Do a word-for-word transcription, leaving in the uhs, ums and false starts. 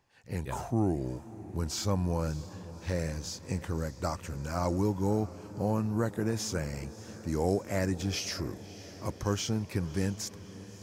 and yeah. cruel when someone has incorrect doctrine. Now, I will go on record as saying the old adage is true. A person convinced